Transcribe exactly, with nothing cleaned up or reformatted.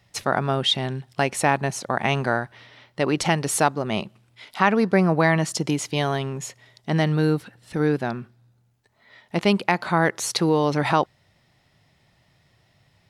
for emotion, like sadness or anger, that we tend to sublimate. How do we bring awareness to these feelings and then move through them? I think Eckhart's tools are helpful.